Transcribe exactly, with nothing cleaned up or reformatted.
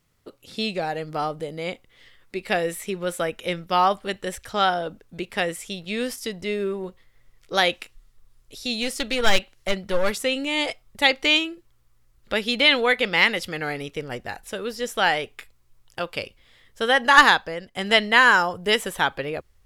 he got involved in it, because he was like involved with this club because he used to do like he used to be like endorsing it type thing, but he didn't work in management or anything like that. So it was just like, okay, so then that happened, and then now this is happening.